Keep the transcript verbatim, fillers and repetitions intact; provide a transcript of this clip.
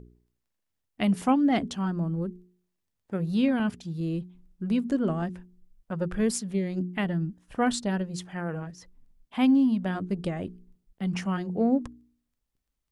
And from that time onward, for year after year, lived the life of a persevering Adam thrust out of his paradise, hanging about the gate and trying all